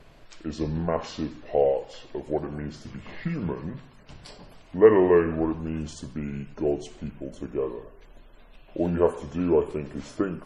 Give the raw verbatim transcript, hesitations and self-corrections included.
is a massive part of what it means to be human, let alone what it means to be God's people together. All you have to do, I think, is think